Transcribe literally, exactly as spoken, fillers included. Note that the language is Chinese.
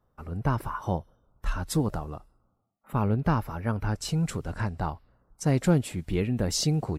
法轮大法后，他做到了。法轮大法让他清楚地看到，在赚取别人的辛苦